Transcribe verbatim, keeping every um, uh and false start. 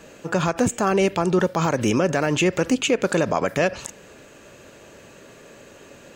හත ස්ථානයේ පන්දුර පහර දීම ධනංජය ප්‍රතික්ෂේප කළ බවට